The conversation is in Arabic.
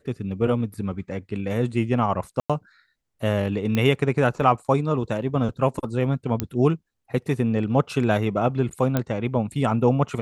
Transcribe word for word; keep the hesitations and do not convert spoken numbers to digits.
حته ان بيراميدز ما بيتاجلهاش دي دي انا عرفتها. آه لان هي كده كده هتلعب فاينل، وتقريبا اترفض زي ما انت ما بتقول. حته ان الماتش اللي هيبقى قبل الفاينل تقريبا في عندهم ماتش في